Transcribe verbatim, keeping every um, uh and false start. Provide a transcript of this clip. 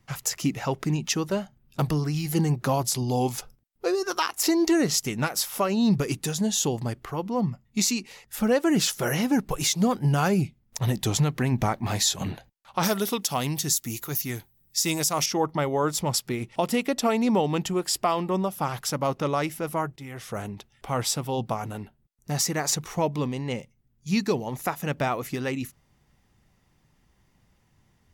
have to keep helping each other and believing in God's love. That's interesting, that's fine, but it doesn't solve my problem. You see, forever is forever, but it's not now. And it doesn't bring back my son. I have little time to speak with you. Seeing as how short my words must be, I'll take a tiny moment to expound on the facts about the life of our dear friend, Percival Bannon. Now see, that's a problem, isn't it? You go on faffing about with your lady...